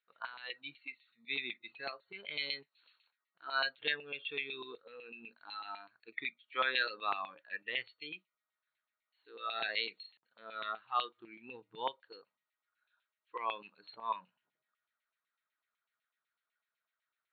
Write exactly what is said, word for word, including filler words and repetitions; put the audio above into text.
uh, this is V V P Sales here, and uh, today I'm going to show you um, uh, a quick tutorial about uh, Dynasty. So uh, it's uh, how to remove vocal from a song.